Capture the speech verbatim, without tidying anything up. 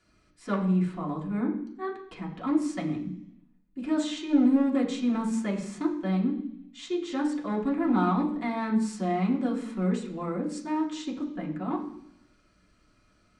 So he followed her and kept on singing. Because she knew that she must say something, she just opened her mouth and sang the first words that she could think of.